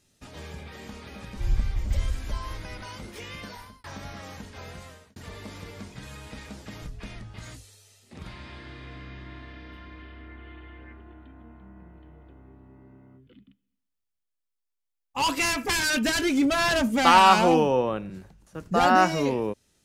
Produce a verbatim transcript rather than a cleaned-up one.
Oke, Fel, jadi gimana, Fel? Setahun. Setahun. Jadi,